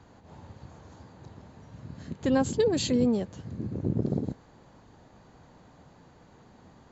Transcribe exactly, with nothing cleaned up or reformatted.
ты нас любишь или нет?